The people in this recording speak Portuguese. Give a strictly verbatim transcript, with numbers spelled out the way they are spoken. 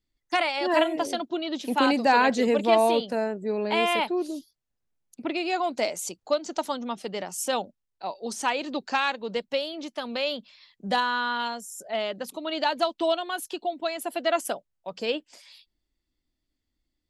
Cara, é, o cara não tá sendo punido de fato. Impunidade, revolta, assim, violência, é... tudo. Porque o que acontece? Quando você tá falando de uma federação, o sair do cargo depende também das, é, das comunidades autônomas que compõem essa federação, ok?